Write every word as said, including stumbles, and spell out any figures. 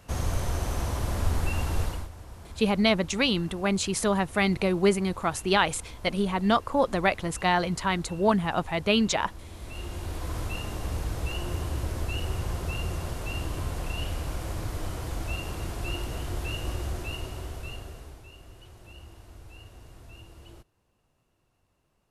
She had never dreamed, when she saw her friend go whizzing across the ice, that he had not caught the reckless girl in time to warn her of her danger.